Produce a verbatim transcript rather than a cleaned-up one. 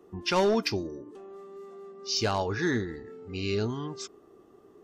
周主，晓日明。